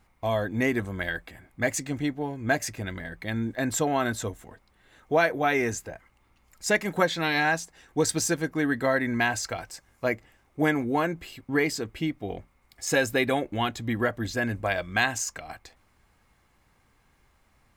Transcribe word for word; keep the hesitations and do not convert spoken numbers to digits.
are Native American. Mexican people, Mexican American, and, and so on and so forth. Why why is that? Second question I asked was specifically regarding mascots. Like, when one p- race of people says they don't want to be represented by a mascot,